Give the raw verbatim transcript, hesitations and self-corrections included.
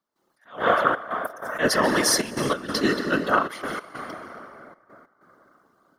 However, it has only seen limited adoption.